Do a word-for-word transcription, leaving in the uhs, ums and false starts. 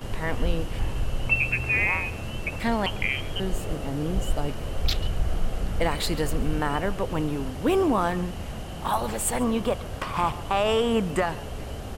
apparently kind of like and ends, like it actually doesn't matter, but when you win one, all of a sudden you get paid.